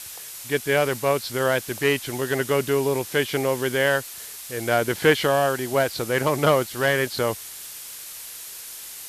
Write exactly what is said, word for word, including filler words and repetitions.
get the other boats. They're at the beach, and we're going to go do a little fishing over there. And uh, the fish are already wet, so they don't know it's raining. So